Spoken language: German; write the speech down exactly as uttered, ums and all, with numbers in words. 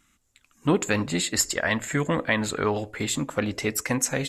Notwendig ist die Einführung eines europäischen Qualitätskennzeichens